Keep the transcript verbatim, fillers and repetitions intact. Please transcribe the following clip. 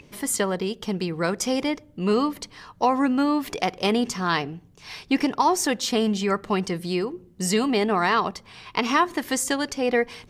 Facility can be rotated, moved, or removed at any time. You can also change your point of view, zoom in or out, and have the facilitator